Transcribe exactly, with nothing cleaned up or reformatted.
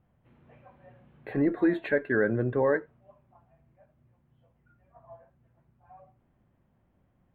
Can you please check your inventory?